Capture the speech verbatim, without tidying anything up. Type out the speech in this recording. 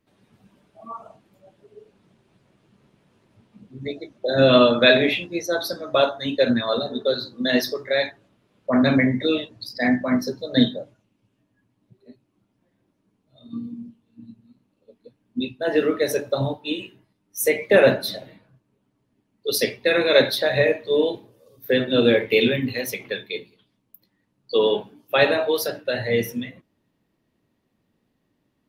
देखिए अ, वैल्यूएशन के हिसाब से मैं बात नहीं करने वाला बिकॉज़ मैं इसको ट्रैक फंडामेंटल स्टैंड पॉइंट से तो नहीं कर रहा। मैं इतना ज़रूर कह सकता हूँ कि सेक्टर अच्छा है। तो सेक्टर अगर अच्छा है तो फिर अगर टेलविंड है सेक्टर के लिए तो फ़ायदा हो सकता है इसमें।